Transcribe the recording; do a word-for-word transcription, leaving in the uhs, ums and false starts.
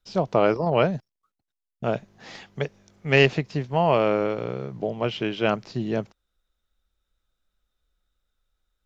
Sûr, t'as raison, ouais. Ouais. Mais, mais effectivement, euh, bon, moi j'ai j'ai un petit, un